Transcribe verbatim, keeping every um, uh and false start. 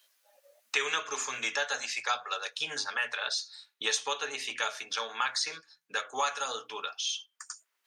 Té una profunditat edificable de quinze metres i es pot edificar fins a un màxim de quatre altures.